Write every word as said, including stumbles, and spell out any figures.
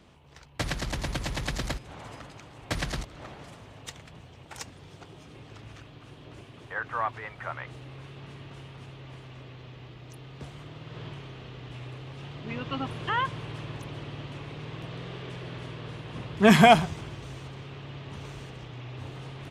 Airdrop incoming. Minutos. ¡Ah!